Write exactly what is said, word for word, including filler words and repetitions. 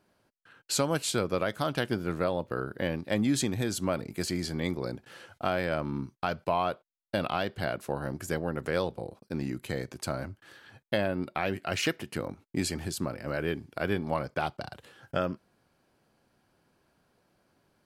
So much so that I contacted the developer, and, and using his money, because he's in England, I um I bought an iPad for him because they weren't available in the U K at the time, and I, I shipped it to him using his money. I mean, I didn't I didn't want it that bad. Um,